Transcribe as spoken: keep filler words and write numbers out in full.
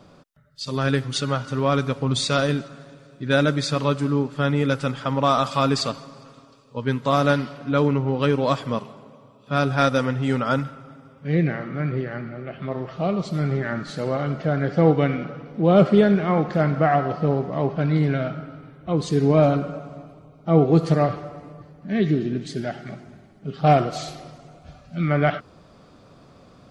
صلى الله عليكم سماحة الوالد. يقول السائل: إذا لبس الرجل فانيلة حمراء خالصة وبنطالا لونه غير أحمر فهل هذا منهي عنه؟ اي نعم منهي عنه، الأحمر الخالص منهي عنه، سواء كان ثوبا وافيا أو كان بعض ثوب أو فنيلة أو سروال أو غترة، لا يجوز لبس الأحمر الخالص. أما الأحمر